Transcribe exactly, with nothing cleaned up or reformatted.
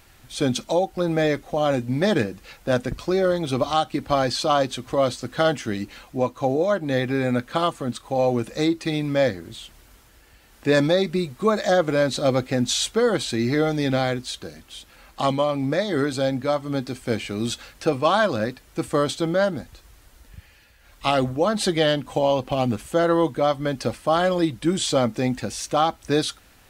Since Oakland Mayor Kwan admitted that the clearings of occupied sites across the country were coordinated in a conference call with eighteen mayors, there may be good evidence of a conspiracy here in the United States among mayors and government officials to violate the First Amendment. I once again call upon the federal government to finally do something to stop this